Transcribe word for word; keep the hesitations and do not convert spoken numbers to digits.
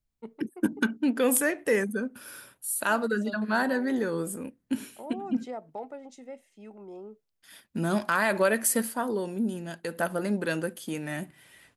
Com certeza. Sábado é um dia maravilhoso. Oh, dia bom pra gente ver filme, hein? Não, ai, agora que você falou, menina, eu tava lembrando aqui, né?